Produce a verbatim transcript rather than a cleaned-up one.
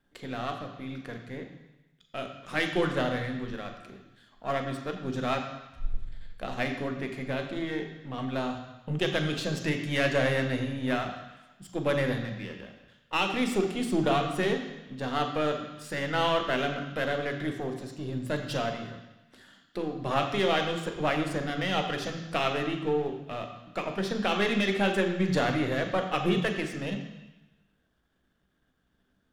खिलाफ अपील करके high court जा रहे हैं गुजरात के, और अब इस पर गुजरात का हाई कोर्ट देखेगा कि ये मामला उनके कन्विक्शन स्टे किया जाए या नहीं, या उसको बने रहने दिया जाए। आखिरी सुर्खी सूडान से, जहां पर सेना और पैरामिलिट्री फोर्सेस की हिंसा जारी है। तो भारतीय वायुसेना ने ऑपरेशन कावेरी को ऑपरेशन कावेरी मेरे ख्याल से अभी भी जारी है, पर अभी तक इसमें